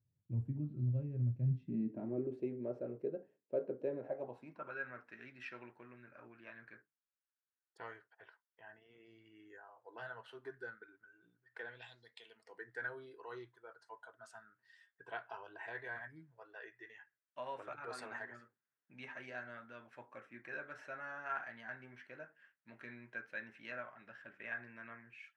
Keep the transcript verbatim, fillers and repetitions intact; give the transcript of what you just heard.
لو في جزء صغير ما كانش اتعمل له save مثلًا وكده، فأنت بتعمل حاجة بسيطة بدل ما بتعيد الشغل كله من الأول يعني وكده. طيب حلو، يعني والله أنا مبسوط جدًا بال بال بالكلام اللي إحنا بنتكلمه، طب أنت ناوي قريب كده بتفكر مثلًا تترقى والّا حاجة يعني والّا إيه الدنيا؟ آه والّا بتبُص على حاجة؟ فعلًا، دي حقيقة أنا ده بافكّر فيه وكده، بس أنا يعني عندي مشكلة ممكن أنت تساعدني فيها لو عندك خلفية يعني إن أنا مش